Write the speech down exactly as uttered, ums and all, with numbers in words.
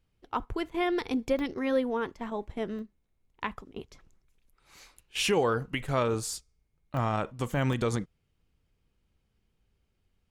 up with him and didn't really want to help him acclimate. Sure, because uh, the family doesn't